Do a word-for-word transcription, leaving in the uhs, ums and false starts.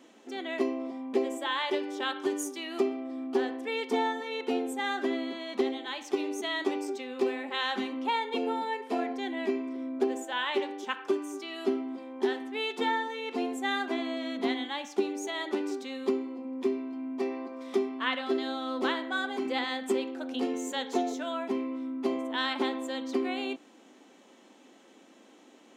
dinner with a side of chocolate stew, a three jelly bean salad, and an ice cream sandwich too. We're having candy corn for dinner with a side of chocolate stew, a three jelly bean salad, and an ice cream sandwich too. I don't know why Mom and Dad say cooking's such a chore, 'cause I had such a great